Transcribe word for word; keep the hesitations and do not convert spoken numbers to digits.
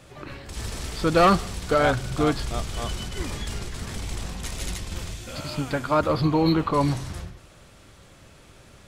So da? Geil, ja, gut. Ja, ja, ja. Die sind da gerade aus dem Boden gekommen.